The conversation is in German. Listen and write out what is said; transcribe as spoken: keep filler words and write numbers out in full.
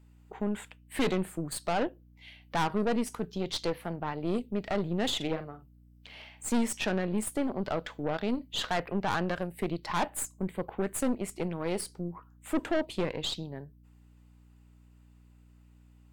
Zukunft für den Fußball? Darüber diskutiert Stefan Walli mit Alina Schwärmer. Sie ist Journalistin und Autorin, schreibt unter anderem für die taz und vor kurzem ist ihr neues Buch Futopia erschienen.